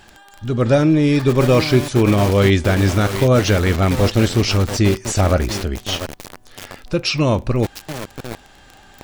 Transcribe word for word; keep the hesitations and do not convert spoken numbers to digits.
Dobar dan i dobrodošlicu u novo izdanje Znakova. Želim vam, poštovani slušalci, Sava Ristović. Tačno prvog